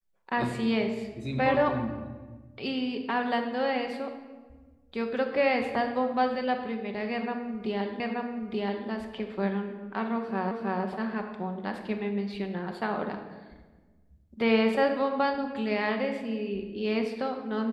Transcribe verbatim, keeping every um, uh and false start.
Es, Así es, es pero importante. y hablando de eso, yo creo que estas bombas de la Primera Guerra Mundial, las que fueron arrojadas a Japón, las que me mencionabas ahora, de esas bombas nucleares y, y esto, no